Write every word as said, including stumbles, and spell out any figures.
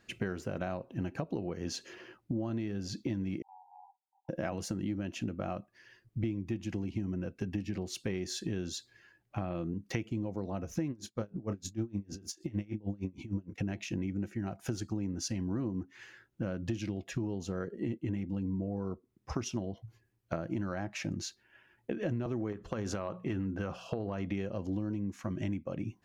bears that out in a couple of ways. One is in the, Allison, that you mentioned about being digitally human, that the digital space is um, taking over a lot of things, but what it's doing is it's enabling human connection. Even if you're not physically in the same room, uh, digital tools are I- enabling more personal uh, interactions. Another way it plays out in the whole idea of learning from anybody.